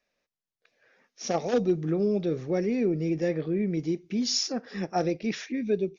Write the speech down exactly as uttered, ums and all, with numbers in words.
Sa robe blonde voilée au nez d'agrumes et d'épices avec effluves de